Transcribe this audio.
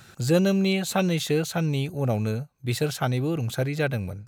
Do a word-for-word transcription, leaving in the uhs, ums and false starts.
जोनोमनि सान्नैसो सान्नि उनावनो बिसोर सानैबो रुंसारि जादोंमोन।